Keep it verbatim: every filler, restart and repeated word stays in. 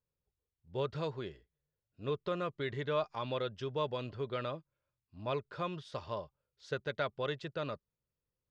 ବୋଧହୁଏ, ନୂତନ ପିଢ଼ିର ଆମର ଯୁବବନ୍ଧୁଗଣ ମଲ୍‌ଖମ୍ବ୍ ସହ ସେତେଟା ପରିଚିତ ନ ।